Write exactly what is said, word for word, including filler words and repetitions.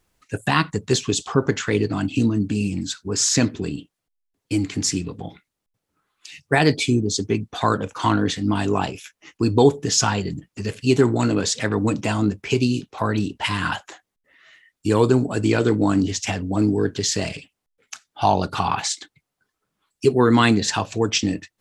The fact that this was perpetrated on human beings was simply inconceivable. Gratitude is a big part of Connor's and my life. We both decided that if either one of us ever went down the pity party path, the other, the other one just had one word to say: Holocaust. It will remind us how fortunate